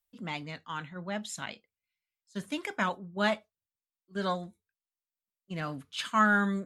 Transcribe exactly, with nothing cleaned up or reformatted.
magnet on her website. So think about what little, you know, charm